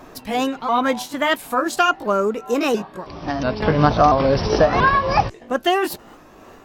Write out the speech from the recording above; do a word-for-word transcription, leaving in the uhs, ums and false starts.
It's paying homage to that first upload in April. And that's pretty much all there is to say. But there's